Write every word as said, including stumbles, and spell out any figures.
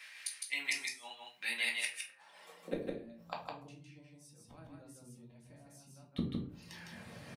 Em D N F. A contingência, validação de D N F é assinado tudo.